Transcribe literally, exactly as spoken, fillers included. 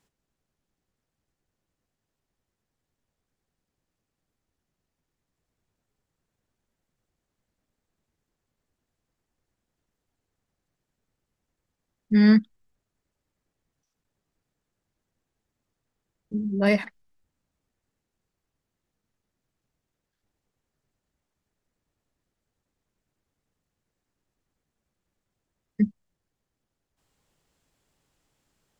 امم. الله يحفظك.